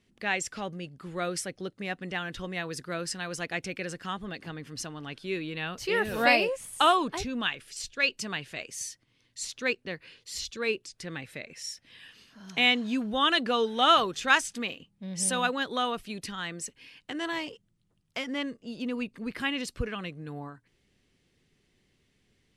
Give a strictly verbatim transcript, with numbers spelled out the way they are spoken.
guys called me gross, like looked me up and down and told me I was gross. And I was like, I take it as a compliment coming from someone like you, you know? To Ew. your right. face? Oh, I... to my, straight to my face. Straight there, straight to my face. And you want to go low, trust me. Mm-hmm. So I went low a few times. And then I, and then, you know, we, we kind of just put it on ignore.